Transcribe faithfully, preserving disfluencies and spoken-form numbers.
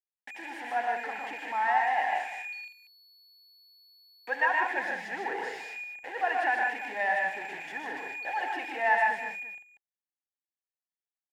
somebody to come kick my ass. But not because you're Jewish. Anybody trying to kick your ass because you're Jewish. They want to kick your ass because